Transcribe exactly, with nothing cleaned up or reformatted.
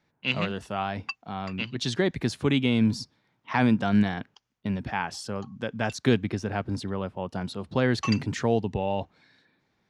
mm-hmm. or their thigh, um, mm-hmm. which is great because footy games haven't done that in the past. So that that's good because that happens in real life all the time. So if players can control the ball